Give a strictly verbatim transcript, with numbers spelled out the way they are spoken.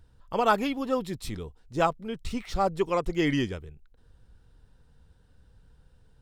আমার আগেই বোঝা উচিত ছিল যে আপনি ঠিক সাহায্য করা থেকে এড়িয়ে যাবেন।